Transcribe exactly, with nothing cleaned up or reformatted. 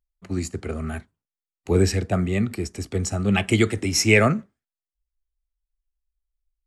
pudiste perdonar. Puede ser también que estés pensando en aquello que te hicieron